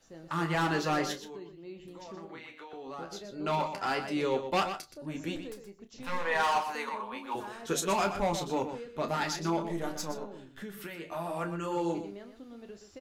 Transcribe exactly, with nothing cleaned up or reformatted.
And Jan Zajc got an away goal. That's not ideal, but we beat Villarreal. They got an away goal, so it's not impossible, but that is not good at all. Cufré, oh no.